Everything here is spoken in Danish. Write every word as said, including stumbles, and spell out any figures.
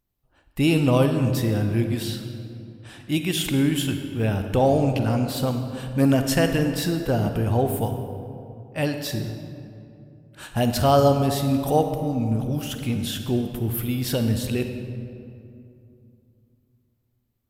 Det er nøglen til at lykkes. Ikke sløse, være dovent langsom, men at tage den tid, der er behov for. Altid. Han træder med sin gråbrune ruskindsko på fliserne slet.